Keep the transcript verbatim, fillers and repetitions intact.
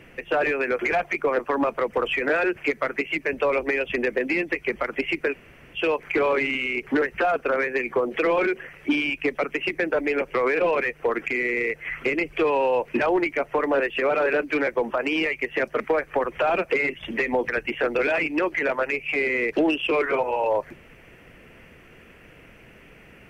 empresarios de los gráficos en forma proporcional, que participen todos los medios independientes, que participen que hoy no está a través del control y que participen también los proveedores, porque en esto la única forma de llevar adelante una compañía y que sea pueda exportar es democratizándola y no que la maneje un solo